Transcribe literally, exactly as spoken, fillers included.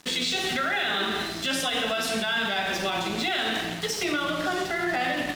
She shifted around, just like the Western Diamondback was watching Jim. This female would come turn her head